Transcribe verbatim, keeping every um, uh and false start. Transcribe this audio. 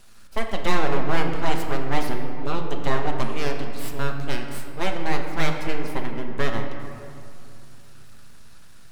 Set the dough in a warm place with resin. Mold the dough with the hand into small cakes. Lay them on flat tins that have been buttered.